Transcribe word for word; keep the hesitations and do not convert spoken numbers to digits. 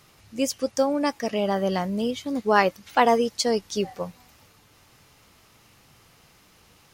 Disputó una carrera de la Nationwide para dicho equipo.